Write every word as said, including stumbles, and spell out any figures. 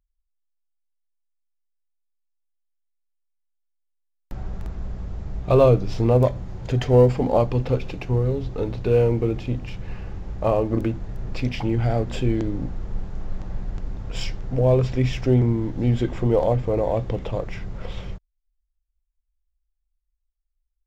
Hello, this is another tutorial from iPodTouch Tutorials, and today I'm going to teach uh, I'm going to be teaching you how to wirelessly stream music from your iPhone or iPodTouch.